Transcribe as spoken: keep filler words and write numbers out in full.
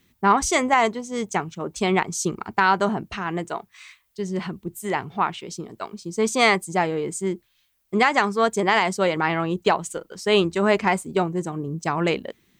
然后现在就是讲求天然性嘛，大家都很怕那种就是很不自然化学性的东西，所以现在的指甲油也是人家讲说简单来说也蛮容易掉色的，所以你就会开始用这种凝胶类的